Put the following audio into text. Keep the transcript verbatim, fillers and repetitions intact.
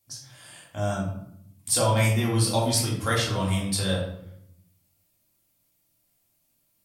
Um, so, I mean, there was obviously pressure on him to